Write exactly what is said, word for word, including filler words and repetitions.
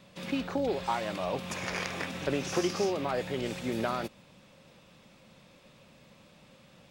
Pretty cool, I M O. I mean, it's pretty cool, in my opinion, for you non-